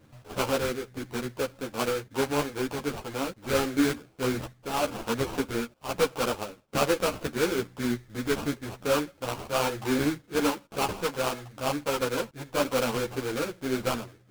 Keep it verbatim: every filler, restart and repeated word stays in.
শহরের একটি পরিত্যক্ত ঘরে গোপন বৈঠকের সময় জেএমবির ওই চার সদস্যকে আটক করা হয়। তাদের কাছ থেকে একটি বিদেশি পিস্তল, পাঁচটা গুলি এবং চারশো গ্রাম গান পাউডারও উদ্ধার করা হয়েছে বলে তিনি জানান।